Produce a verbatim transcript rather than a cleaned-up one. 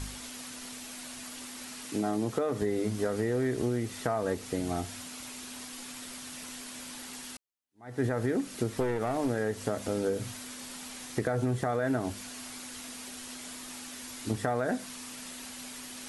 Não, nunca vi. Já vi os chalé que tem lá. Mas tu já viu? Tu foi lá onde é? Ficaste num chalé não? Num chalé?